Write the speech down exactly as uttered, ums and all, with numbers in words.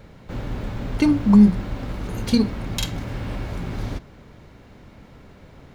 ที่มึงที่